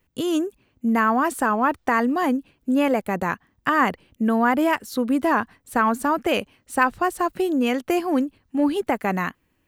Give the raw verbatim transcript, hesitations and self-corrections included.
ᱤᱧ ᱱᱟᱶᱟ ᱥᱟᱶᱟᱨ ᱛᱟᱞᱢᱟᱧ ᱧᱮᱞ ᱟᱠᱟᱫᱟ ᱟᱨ ᱱᱚᱶᱟ ᱨᱮᱭᱟᱜ ᱥᱩᱵᱤᱫᱷᱟ ᱥᱟᱶ ᱥᱟᱶᱛᱮ ᱥᱟᱯᱷᱟ ᱥᱟᱹᱯᱷᱤ ᱧᱮᱞᱛᱮ ᱦᱚᱸᱧ ᱢᱩᱦᱤᱛ ᱟᱠᱟᱱᱟ ᱾